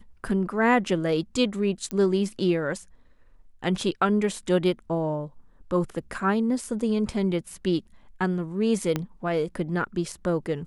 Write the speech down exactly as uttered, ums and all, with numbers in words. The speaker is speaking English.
Congratulate did reach Lily's ears, and she understood it all, both the kindness of the intended speech and the reason why it could not be spoken.